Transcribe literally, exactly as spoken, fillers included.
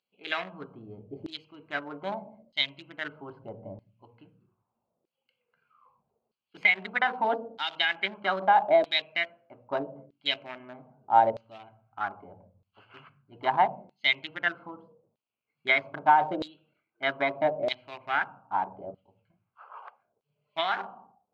Along होती है, इसलिए इसको क्या बोलते हैं, सेंट्रीपिटल फोर्स कहते हैं। ओके, तो सेंट्रीपिटल फोर्स आप जानते हैं क्या होता है, F वेक्टर इक्वल के अपॉन में are square are cap. Okay, ये क्या है, सेंट्रीपिटल फोर्स, या इस प्रकार से भी F vector F of are are cap. और